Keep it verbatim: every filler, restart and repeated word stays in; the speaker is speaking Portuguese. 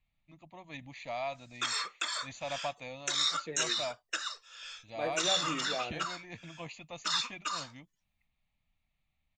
nunca provei. Buchada, nem, nem sarapatel, eu não consigo Sei. gostar. Já, Mas já vi, já, cheiro, né? Ele, eu não gosto de tanto assim do cheiro não, viu?